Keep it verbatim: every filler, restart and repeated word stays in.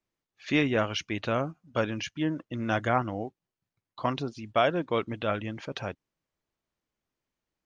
Vier Jahre später, bei den Spielen in Nagano, konnte sie beide Goldmedaillen verteidigen.